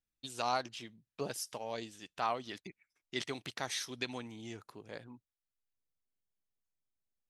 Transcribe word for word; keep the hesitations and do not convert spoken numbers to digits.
Charizard, de Blastoise e tal, e ele tem, ele tem um Pikachu demoníaco. É,